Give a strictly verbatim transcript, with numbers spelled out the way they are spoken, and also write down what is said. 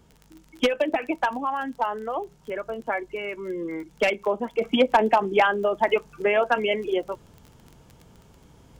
quiero pensar que estamos avanzando, quiero pensar que, que hay cosas que sí están cambiando. O sea, yo veo también, y eso